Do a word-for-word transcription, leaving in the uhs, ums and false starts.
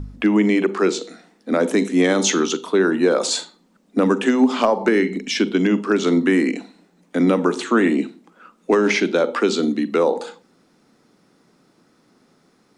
Do we need a prison? And I think the answer is a clear yes. Number two, how big should the new prison be? And number three, where should that prison be built?